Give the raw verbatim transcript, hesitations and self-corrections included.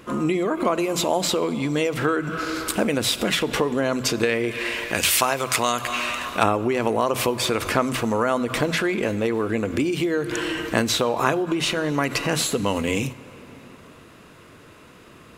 New York audience, also, you may have heard, having a special program today at five o'clock. Uh, we have a lot of folks that have come from around the country, and they were going to be here. And so I will be sharing my testimony